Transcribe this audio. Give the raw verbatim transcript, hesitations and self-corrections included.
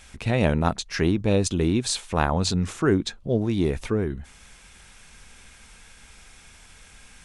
The cacao nut tree bears leaves, flowers and fruit all the year through.